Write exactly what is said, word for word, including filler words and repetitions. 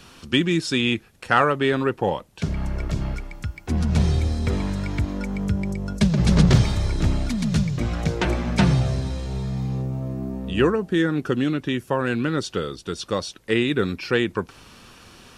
B B C Caribbean Report. European Community foreign ministers discussed aid and trade proposals